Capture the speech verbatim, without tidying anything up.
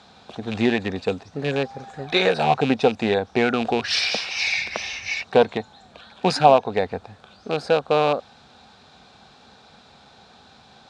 ये तो धीरे धीरे चलती, धीरे चलती है, तेज हवा कभी चलती है पेड़ों को करके, उस हवा को क्या कहते हैं? उस हवा को